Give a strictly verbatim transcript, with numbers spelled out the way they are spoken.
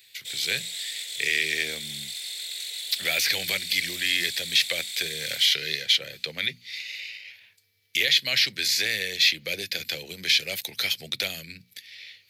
משהו כזה. ואז כמובן גילו לי את המשפט אשרי, אשרי יתום אני. יש משהו בזה שאיבדת את ההורים בשלב כל כך מוקדם,